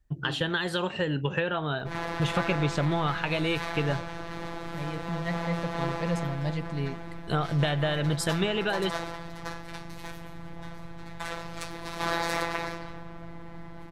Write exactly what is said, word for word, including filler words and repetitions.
عشان عايز اروح البحيره، ما مش فاكر بيسموها حاجه ليك كده. هي في هناك حته في البحيره اسمها الماجيك ليك. اه ده ده متسميه ليه بقى الاسم؟